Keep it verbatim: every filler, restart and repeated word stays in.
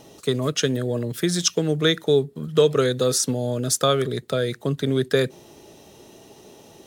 noćenje u onom fizičkom obliku. Dobro je da smo nastavili taj kontinuitet